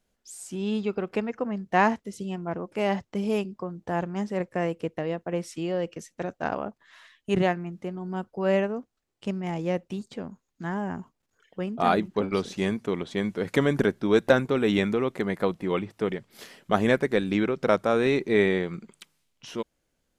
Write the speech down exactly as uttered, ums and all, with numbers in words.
Sí, yo creo que me comentaste, sin embargo, quedaste en contarme acerca de qué te había parecido, de qué se trataba, y realmente no me acuerdo que me hayas dicho nada. Cuéntame Ay, pues lo entonces. siento, lo siento. Es que me entretuve tanto leyendo lo que me cautivó la historia. Imagínate que el libro trata de, eh,